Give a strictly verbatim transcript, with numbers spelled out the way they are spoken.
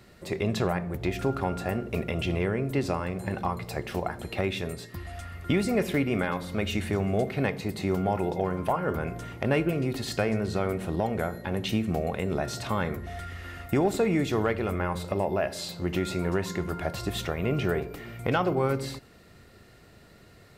to interact with digital content in engineering, design, and architectural applications. Using a three D mouse makes you feel more connected to your model or environment, enabling you to stay in the zone for longer and achieve more in less time. You also use your regular mouse a lot less, reducing the risk of repetitive strain injury. In other words,